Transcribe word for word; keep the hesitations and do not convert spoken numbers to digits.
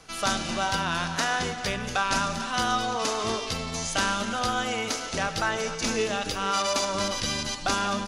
ฟังว่าอ้ายเป็นบ่าวเฒ่าสาวน้อยจะไปเชื่อเขาบ่าว